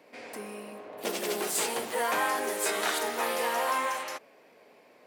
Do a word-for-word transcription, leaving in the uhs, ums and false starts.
Ты, надежда моя.